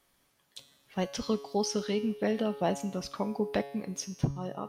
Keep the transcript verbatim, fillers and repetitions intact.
Weitere große Regenwälder weisen das Kongo-Becken in Zentralasien